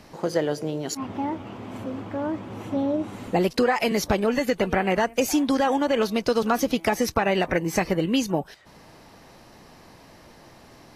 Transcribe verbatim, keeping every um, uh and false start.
ojos de los niños. La lectura en español desde temprana edad es sin duda uno de los métodos más eficaces para el aprendizaje del mismo.